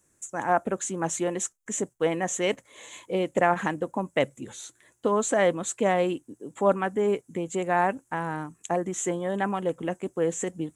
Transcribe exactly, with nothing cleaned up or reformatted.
aproximaciones que se pueden hacer eh, trabajando con péptidos. Todos sabemos que hay formas de, de llegar a, al diseño de una molécula que puede servir